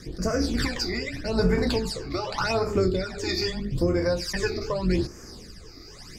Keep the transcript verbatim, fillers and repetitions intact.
Het huis ziet goed hier. Aan de binnenkant wel aardig leuk uit te zien. Voor de rest is het nog gewoon niet.